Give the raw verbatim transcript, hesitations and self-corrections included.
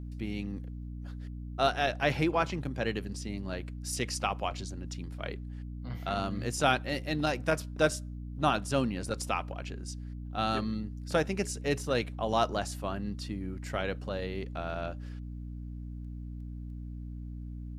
being. Uh, I, I hate watching competitive and seeing like six stopwatches in a team fight. Mm-hmm. Um, it's not, and, and like that's that's not Zhonya's. That's stopwatches. Um, yep. So I think it's it's like a lot less fun to try to play. Uh,